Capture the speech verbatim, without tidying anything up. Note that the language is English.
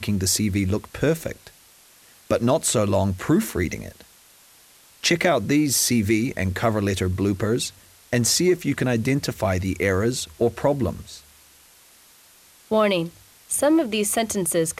making the C V look perfect, but not so long proofreading it. Check out these C V and cover letter bloopers and see if you can identify the errors or problems. Warning: some of these sentences